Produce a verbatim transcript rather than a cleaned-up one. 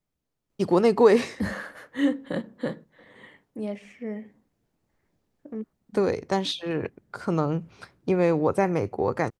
比国内贵。也是，嗯，对，但是可能因为我在美国感。